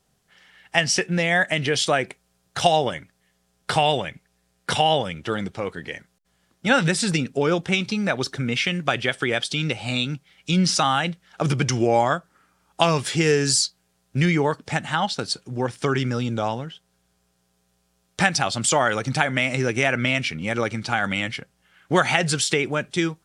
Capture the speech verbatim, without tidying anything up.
and sitting there and just like calling, calling, calling during the poker game. You know, this is the oil painting that was commissioned by Jeffrey Epstein to hang inside of the boudoir of his New York penthouse that's worth thirty million dollars. Penthouse, I'm sorry, like entire man, like he had a mansion. He had like entire mansion where heads of state went to